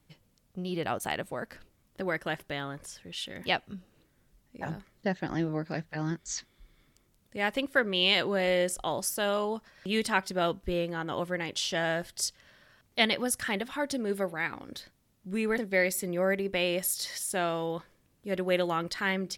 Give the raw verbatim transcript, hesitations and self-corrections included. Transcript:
needed outside of work. The work-life balance, for sure. Yep. Yeah, yeah definitely the work-life balance. Yeah, I think for me, it was also, you talked about being on the overnight shift, and it was kind of hard to move around. We were very seniority-based, so you had to wait a long time to